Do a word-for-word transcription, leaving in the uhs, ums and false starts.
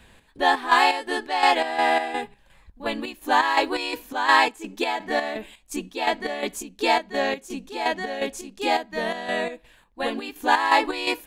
The higher the better. When we fly, we fly together, together, together, together, together. When we fly, we fly.